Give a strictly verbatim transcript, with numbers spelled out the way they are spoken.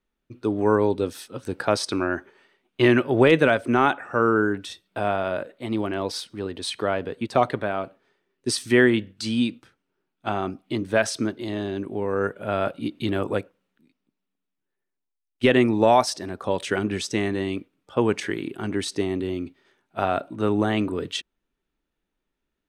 the world of, of the customer in a way that I've not heard uh, anyone else really describe it. You talk about this very deep um, investment in, or, uh, you, you know, like getting lost in a culture, understanding poetry, understanding uh, the language.